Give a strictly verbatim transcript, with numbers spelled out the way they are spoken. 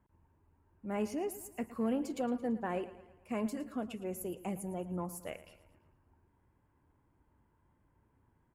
Matus, according to Jonathan Bate, came to the controversy as an agnostic.